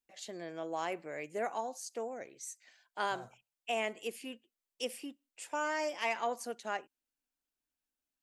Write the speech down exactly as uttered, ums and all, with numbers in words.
section in a library, they're all stories. Um, Ah, and if you if you try, I also taught